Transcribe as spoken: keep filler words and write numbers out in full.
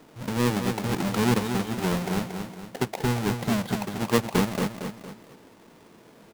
bavuga ko Ingabire akwiye kuvuga ngo kuko yatinze kuvuga ko